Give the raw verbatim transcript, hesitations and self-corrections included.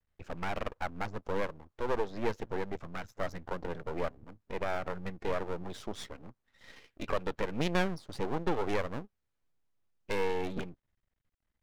difamar a más no poder, ¿no? Todos los días te podían difamar si estabas en contra del gobierno, ¿no? Era realmente algo muy sucio, ¿no? Y cuando termina su segundo gobierno, eh, y